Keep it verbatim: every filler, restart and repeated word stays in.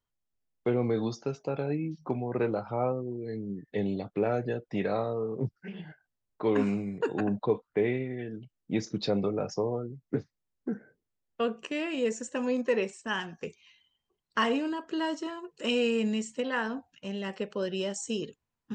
pero me gusta estar ahí como relajado en, en la playa, tirado, con un cóctel y escuchando la sol. Ok, eso está muy interesante. Hay una playa eh, en este lado en la que podrías ir.